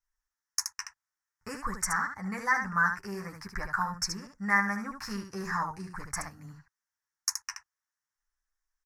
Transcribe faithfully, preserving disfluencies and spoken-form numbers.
Equator ne landmark e Laikipia County na Nanyuki e hau Equator ni.